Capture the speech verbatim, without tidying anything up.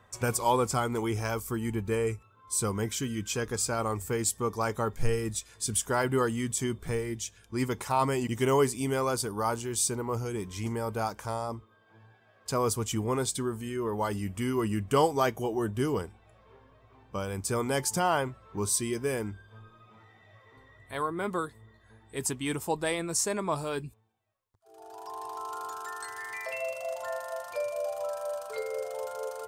That's all the time that we have for you today. So make sure you check us out on Facebook, like our page, subscribe to our YouTube page, leave a comment. You can always email us at rogers cinema hood at gmail dot com. Tell us what you want us to review or why you do or you don't like what we're doing. But until next time, we'll see you then. And remember, it's a beautiful day in the Cinema Hood.